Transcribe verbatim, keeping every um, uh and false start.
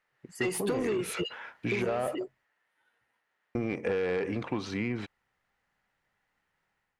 Sei se tu visse. Já, é, inclusive,